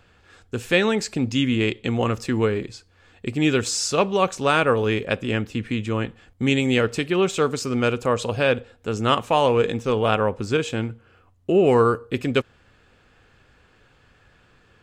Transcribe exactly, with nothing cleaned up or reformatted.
The phalanx can deviate in one of two ways. It can either sublux laterally at the M T P joint, meaning the articular surface of the metatarsal head does not follow it into the lateral position, or it can de-